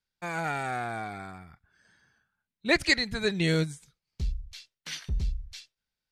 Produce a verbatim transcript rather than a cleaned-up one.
Uh, let's get into the news.